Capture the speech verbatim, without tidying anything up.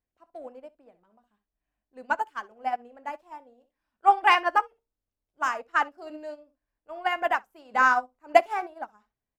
ผ้าปูนี่ได้เปลี่ยนบ้างปะคะหรือมาตรฐานโรงแรมนี้มันได้แค่นี้โรงแรมเราต้องหลายพันคืนนึงโรงแรมระดับสี่ดาวทำได้แค่นี้เหรอคะ